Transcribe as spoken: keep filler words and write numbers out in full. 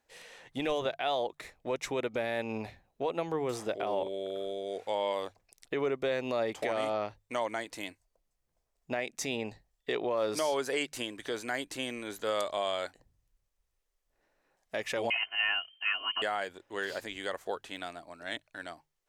you know, the elk, which would have been, what number was the oh, elk? Uh, it would have been like... twenty? Uh, no, nineteen. nineteen. It was... No, it was eighteen, because nineteen is the... Uh, actually, I want... Yeah, where I think you got a fourteen on that one, right? Or no?